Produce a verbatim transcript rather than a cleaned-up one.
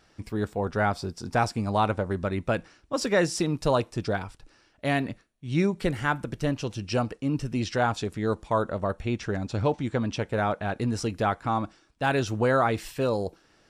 three or four drafts. It's, it's asking a lot of everybody, but most of the guys seem to like to draft. And you can have the potential to jump into these drafts if you're a part of our Patreon. So I hope you come and check it out at in this league dot com. That is where I fill